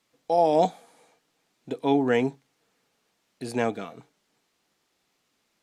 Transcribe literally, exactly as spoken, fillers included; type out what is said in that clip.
all the O-ring is now gone.